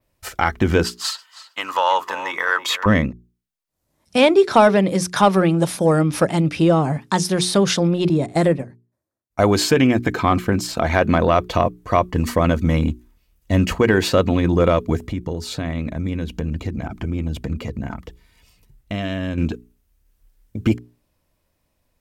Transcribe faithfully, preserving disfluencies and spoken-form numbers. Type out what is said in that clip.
activists involved in the Arab Spring. Andy Carvin is covering the forum for N P R as their social media editor. I was sitting at the conference. I had my laptop propped in front of me, and Twitter suddenly lit up with people saying, Amina's been kidnapped, Amina's been kidnapped. And be-